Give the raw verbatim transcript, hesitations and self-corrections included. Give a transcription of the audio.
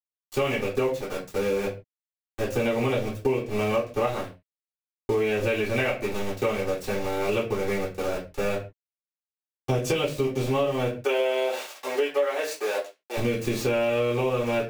tsooni pealt jookseb, et see, et see nagu mõnes mõttes puudutamine on natuke vähem kui sellise negatiivse emotsiooni pealt sinna lõpuni pingutada, et, et sellest suhtes ma arvan, et on kõik väga hästi ja nüüd siis loodame,